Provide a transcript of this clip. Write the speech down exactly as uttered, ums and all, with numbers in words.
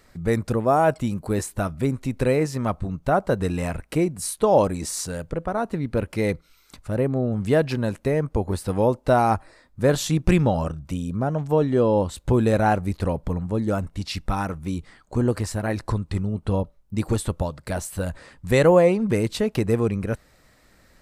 Bentrovati in questa ventitreesima puntata delle Arcade Stories. Preparatevi perché faremo un viaggio nel tempo, questa volta verso i primordi, ma non voglio spoilerarvi troppo, non voglio anticiparvi quello che sarà il contenuto di questo podcast. Vero è invece che devo ringraziare